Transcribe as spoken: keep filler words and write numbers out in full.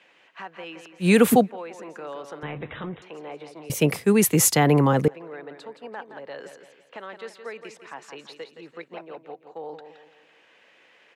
have these beautiful boys and girls and they become teenagers and you think, who is this standing in my living room and talking about letters? Can I just read this passage that you've written in your book called